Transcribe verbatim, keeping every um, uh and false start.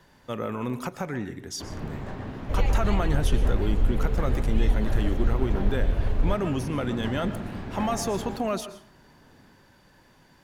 나라로는 카타르를 얘기를 했습니다. 카타르만이 할 수 있다고 그 카타르한테 굉장히 강력하게 요구를 하고 있는데 그 말은 무슨 말이냐면 하마스와 소통할 수